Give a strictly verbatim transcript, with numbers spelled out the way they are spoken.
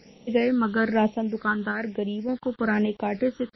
गए, मगर राशन दुकानदार गरीबों को पुराने कांटे से